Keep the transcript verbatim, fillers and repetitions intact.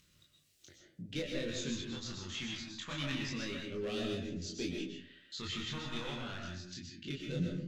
get there as soon as possible. She was twenty minutes late arriving for the speech, so she told the organisers to give them